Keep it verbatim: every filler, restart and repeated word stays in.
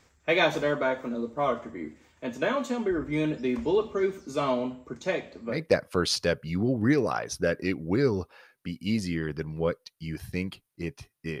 Hey guys, today we're back with another product review. And today I'm going to be reviewing the Bulletproof Zone Protect. Make that first step, you will realize that it will be easier than what you think it is.